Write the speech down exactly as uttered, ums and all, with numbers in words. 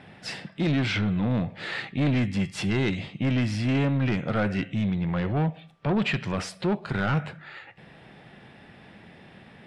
или жену, или детей, или земли ради имени Моего, получит во сто крат